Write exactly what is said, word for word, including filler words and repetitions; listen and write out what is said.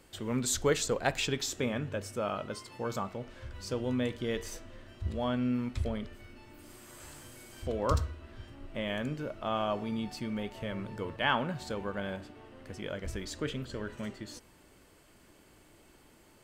So we're going to squish, so X should expand. That's the that's the horizontal. So we'll make it one point four, and uh, we need to make him go down. So we're gonna, because he, like I said, he's squishing. So we're going to